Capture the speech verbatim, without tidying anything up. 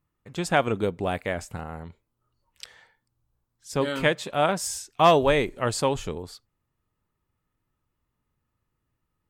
just having a good black ass time. So yeah. Catch us. Oh, wait, our socials.